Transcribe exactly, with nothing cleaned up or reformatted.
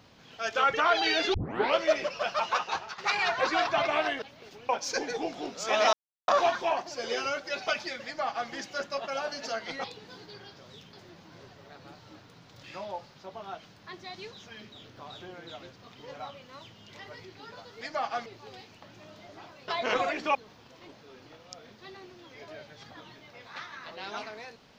tatami, es un tatami. Es un tatami. Se le, se le han los tíos aquí encima. Han visto esto pelado y dicho aquí. No, s'ha apagat. En sèrio? Sí. No, anem a mirar més. Lima, han... No l'he vist! No, no, no. Anava també.